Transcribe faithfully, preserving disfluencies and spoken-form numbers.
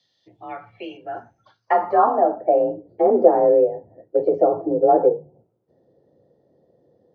are fever, abdominal pain, and diarrhea, which is often bloody.